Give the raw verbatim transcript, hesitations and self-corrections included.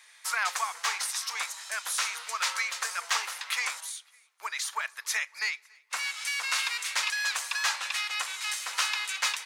Sound vibrates the streets. M Cs wanna beef, then I play for keeps. When they sweat the technique.